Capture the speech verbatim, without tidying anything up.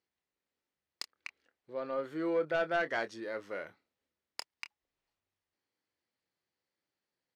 Ʋɔnɔviwo dada gadzi eve.